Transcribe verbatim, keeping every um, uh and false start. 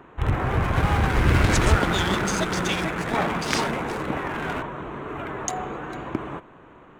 Currently sixteen points.